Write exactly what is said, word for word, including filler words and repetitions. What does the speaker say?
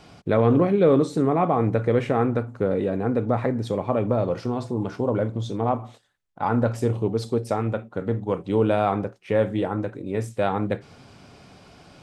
لو هنروح لنص الملعب، عندك يا باشا، عندك يعني عندك بقى حدث ولا حرج بقى، برشلونه اصلا مشهوره بلعيبه نص الملعب. عندك سيرخيو بيسكويتس، عندك بيب جوارديولا، عندك تشافي، عندك انيستا، عندك